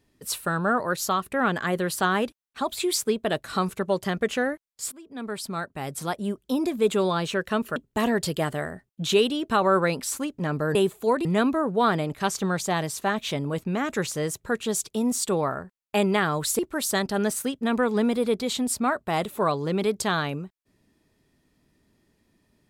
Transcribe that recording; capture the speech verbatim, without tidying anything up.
It's firmer or softer on either side, helps you sleep at a comfortable temperature. Sleep Number smart beds let you individualize your comfort better together. J D Power ranks Sleep Number day forty number one in customer satisfaction with mattresses purchased in-store. And now, save percent on the Sleep Number limited edition smart bed for a limited time.